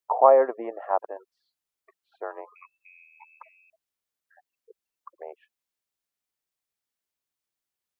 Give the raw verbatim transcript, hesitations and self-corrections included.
inquired of the inhabitants concerning information.